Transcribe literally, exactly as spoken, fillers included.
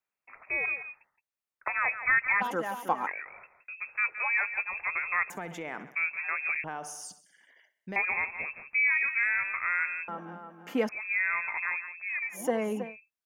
After five. That's my jam. House. Um, P S. Say.